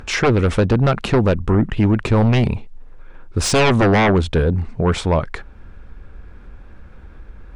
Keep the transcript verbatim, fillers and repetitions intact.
Sure that if I did not kill that brute, he would kill me. The Sayer of the Law was dead, worse luck.